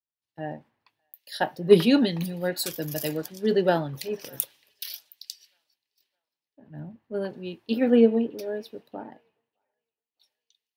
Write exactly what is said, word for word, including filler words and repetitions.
uh, cut the human who works with them, but they work really well on paper. I don't know. Will it, we eagerly await Laura's reply.